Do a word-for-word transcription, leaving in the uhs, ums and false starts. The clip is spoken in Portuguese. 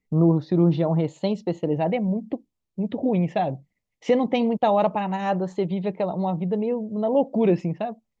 no cirurgião recém-especializado é muito, muito ruim, sabe? Você não tem muita hora pra nada, você vive aquela, uma vida meio na loucura, assim, sabe?